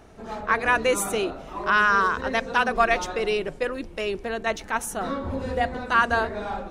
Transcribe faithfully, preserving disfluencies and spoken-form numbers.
Agradecer a, a deputada Gorete Pereira pelo empenho, pela dedicação, deputada